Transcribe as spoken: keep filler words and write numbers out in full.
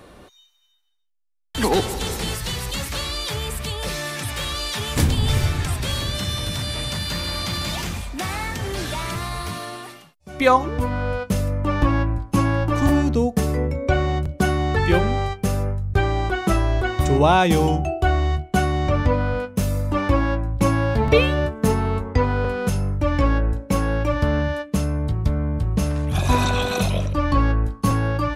뿅 구독 뿅 좋아요